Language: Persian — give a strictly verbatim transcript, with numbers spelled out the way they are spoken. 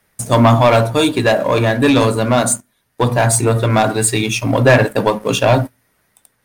تا مهارت‌هایی که در آینده لازم است با تحصیلات مدرسه شما در ارتباط باشد؟